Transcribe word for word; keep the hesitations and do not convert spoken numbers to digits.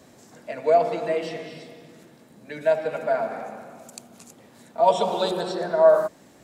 and wealthy nations knew nothing about it. I also believe it's in our